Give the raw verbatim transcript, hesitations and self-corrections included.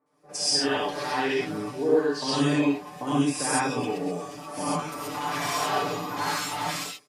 Un, unfathomable fun.